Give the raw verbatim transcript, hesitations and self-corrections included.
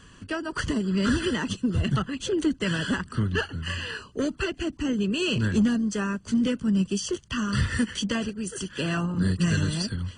껴놓고 다니면 힘이 나겠네요. 힘들 때마다. 그러니까요. 오팔팔팔 님이 네. 이 남자 군대 보내기 싫다. 기다리고 있을게요. 네, 기다려주세요. 네.